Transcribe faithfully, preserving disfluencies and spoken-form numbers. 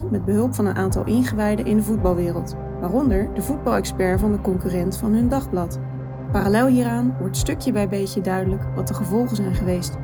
met behulp van een aantal ingewijden in de voetbalwereld, waaronder de voetbalexpert van de concurrent van hun dagblad. Parallel hieraan wordt stukje bij beetje duidelijk wat de gevolgen zijn geweest